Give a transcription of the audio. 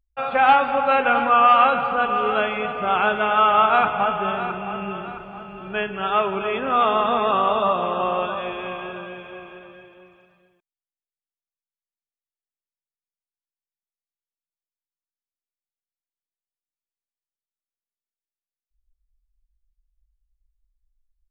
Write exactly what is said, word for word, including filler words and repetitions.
أفضل ما صليت على أحد من أوليائك.